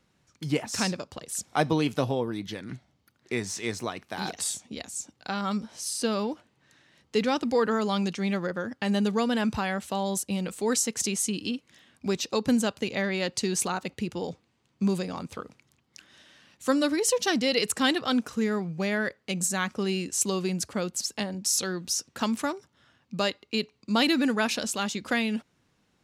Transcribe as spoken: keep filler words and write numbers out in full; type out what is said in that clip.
yes. kind of a place. I believe the whole region is is like that. Yes, yes. Um, so they draw the border along the Drina River, and then the Roman Empire falls in four sixty C E, which opens up the area to Slavic people moving on through. From the research I did, it's kind of unclear where exactly Slovenes, Croats, and Serbs come from, but it might have been Russia slash Ukraine,